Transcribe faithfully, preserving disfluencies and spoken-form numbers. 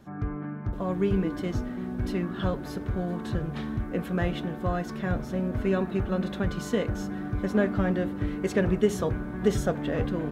Our remit is to help support and information, advice, counselling for young people under twenty-six. There's no kind of, it's going to be this, this subject or